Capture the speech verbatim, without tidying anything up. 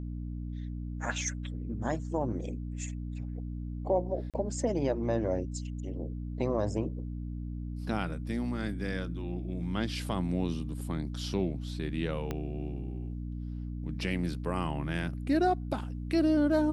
Acho que mais ou menos. Tipo, como, como seria melhor esse estilo? Tem um exemplo? Cara, tem uma ideia do o mais famoso do funk soul seria o, o James Brown, né? Get up, get it up.